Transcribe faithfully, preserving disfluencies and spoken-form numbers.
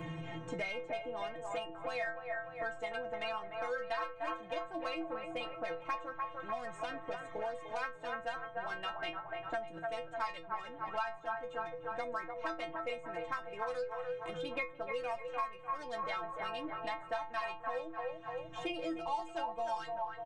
Today, taking on Saint Clair. First inning with a man on third. That pitch gets away from the Saint Clair catcher. Lauren Sundquist scores. Gladstone's up one nothing. Jump to the fifth, tied at one. Gladstone pitcher Montgomery Pepin facing the top of the order, and she gets the leadoff Tabby Furlan down swinging. Next up, Maddie Cole. She is also gone.